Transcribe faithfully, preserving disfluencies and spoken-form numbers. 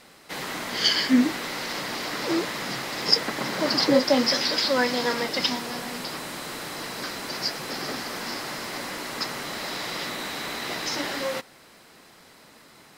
I just moved things up to the floor and then I'll move the camera around.